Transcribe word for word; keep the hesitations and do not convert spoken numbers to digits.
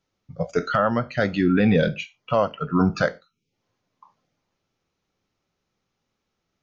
of the Karma Kagyu lineage taught at Rumtek.